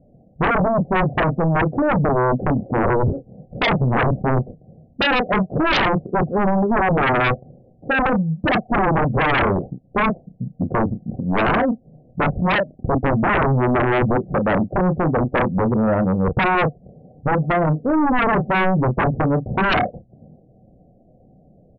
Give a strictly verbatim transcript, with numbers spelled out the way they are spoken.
Well, he said something they could do considered such voices, but of course it's in real life from a decade ago. That's because, why? That's what people do. You know, that somebody cancels, they start digging around in their past, they find any other thing that they can attack.